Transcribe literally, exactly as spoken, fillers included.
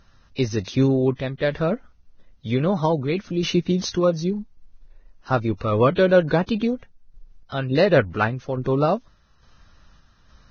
Is it you who tempted her? You know how gratefully she feels towards you. Have you perverted her gratitude and led her blindfold to love?